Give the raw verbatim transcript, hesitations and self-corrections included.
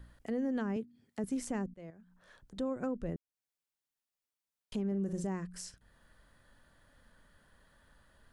And in the night, as he sat there, the door opened. He came in with his axe.